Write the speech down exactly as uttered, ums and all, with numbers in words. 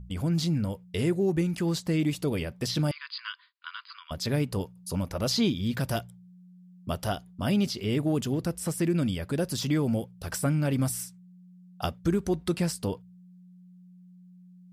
日本人の英語を勉強している人がやってしまいがちななつの間違いとその正しい言い方。また、毎日英語を上達させるのに役立つ資料もたくさんあります。Apple Podcast